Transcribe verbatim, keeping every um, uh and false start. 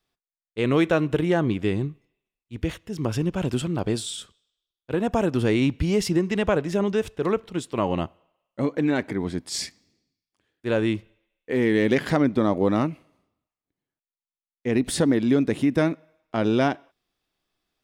Ενώ ήταν τρία μηδέν, οι παίχτες μας δεν επαρετούσαν να παίζουν. Ρε δεν επαρετούσαν, η πίεση δεν την επαρετήσαν ούτε δευτερόλεπτο στον αγώνα. Δεν είναι ακριβώς έτσι. Δηλαδή... Ε, ελέγχαμε τον αγώνα, ερίψαμε λίγο ταχύτητα, αλλά